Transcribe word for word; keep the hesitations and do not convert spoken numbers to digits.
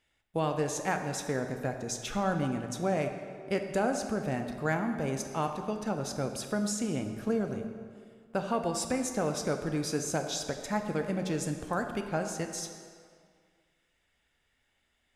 While this atmospheric effect is charming in its way, it does prevent ground-based optical telescopes from seeing clearly. The Hubble Space Telescope produces such spectacular images in part because it's